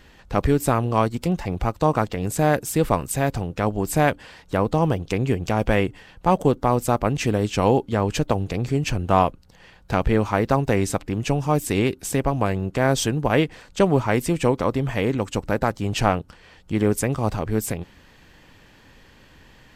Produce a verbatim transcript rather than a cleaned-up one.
投票站外已經停泊多架警車、消防車同救護車，有多名警員戒備，包括爆炸品處理組又出動警犬巡邏。投票喺當地十點鐘開始，四百名嘅選委將會喺朝早九點起陸續抵達現場，預料整個投票程